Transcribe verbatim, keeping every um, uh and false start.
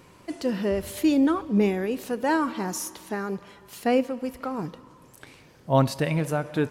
said to her, "Fear not, Mary, for thou hast found favor with God." Und der Engel sagte